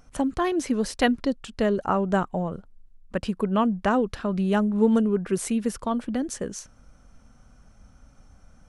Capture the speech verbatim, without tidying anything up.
Sometimes he was tempted to tell Auda all, but he could not doubt how the young woman would receive his confidences.